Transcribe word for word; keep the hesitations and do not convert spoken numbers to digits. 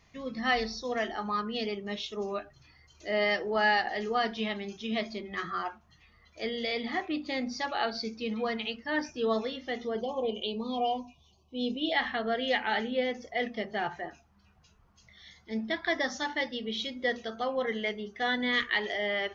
وجود هاي الصورة الأمامية للمشروع والواجهة من جهة النهر. الهابيتنت سبعة وستين هو انعكاس لوظيفة ودور العمارة في بيئة حضرية عالية الكثافة. انتقد صفدي بشدة التطور الذي كان